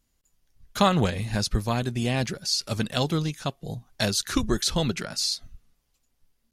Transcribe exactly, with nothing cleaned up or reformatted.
Conway has provided the address of an elderly couple as Kubrick's home address.